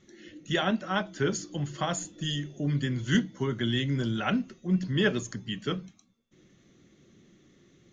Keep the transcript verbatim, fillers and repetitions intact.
Die Antarktis umfasst die um den Südpol gelegenen Land- und Meeresgebiete.